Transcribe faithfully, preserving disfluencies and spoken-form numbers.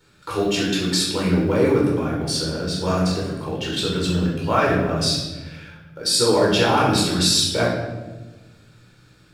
culture to explain away what the Bible says. Well, it's a different culture, so it doesn't really apply to us. So our job is to respect